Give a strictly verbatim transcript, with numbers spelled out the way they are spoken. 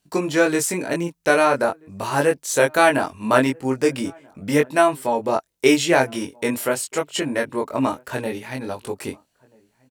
ꯀꯨꯝꯖꯥ ꯂꯤꯁꯤꯡ ꯑꯅꯤ ꯇꯔꯥꯗ ꯚꯥꯔꯠ ꯁꯔꯀꯥꯔꯅ ꯃꯅꯤꯄꯨꯔꯗꯒꯤ ꯚꯤꯌꯦꯠꯅꯥꯝ ꯐꯥꯎꯕ ꯑꯦꯁꯤꯌꯥꯒꯤ ꯏꯟꯐ꯭ꯔꯥꯁ꯭ꯇ꯭ꯔꯛꯆꯔ ꯅꯦꯠꯋꯥꯔꯛ ꯑꯃ ꯈꯟꯅꯔꯤ ꯍꯥꯏꯅ ꯂꯥꯎꯊꯣꯛꯈꯤ꯫